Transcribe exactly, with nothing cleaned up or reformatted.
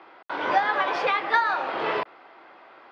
Go, Malaysia, go!